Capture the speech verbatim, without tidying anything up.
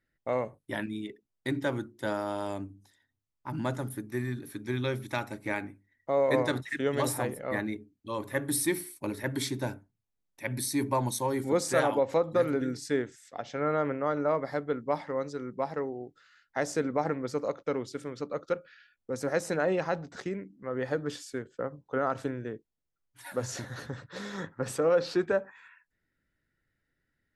اه. يعني انت بت عامة في الديلي في الديلي لايف بتاعتك يعني، اه. انت اه في بتحب يوم اصلا الحقيقة اه. يعني لو بتحب الصيف ولا بتحب الشتاء؟ تحب الصيف بقى مصايف بص انا وبتاع وحاجات بفضل كده؟ الصيف عشان انا من النوع اللي هو بحب البحر وانزل البحر وحس ان البحر انبساط اكتر والصيف انبساط اكتر. بس بحس ان اي حد تخين ما بيحبش الصيف، فاهم؟ كلنا عارفين ليه. بس بس هو الشتاء